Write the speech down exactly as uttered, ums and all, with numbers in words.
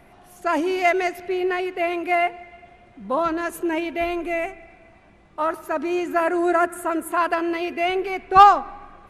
सही एमएसपी नहीं देंगे, बोनस नहीं देंगे और सभी ज़रूरत संसाधन नहीं देंगे तो